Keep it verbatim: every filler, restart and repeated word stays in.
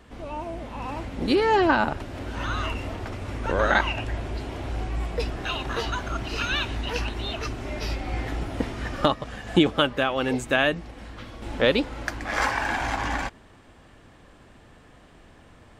Yeah. Oh, you want that one instead? Ready?